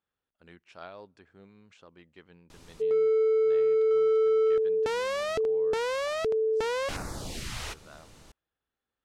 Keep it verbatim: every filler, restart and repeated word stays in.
A new child to whom shall be given dominion, nay, to whom has been given dominion, or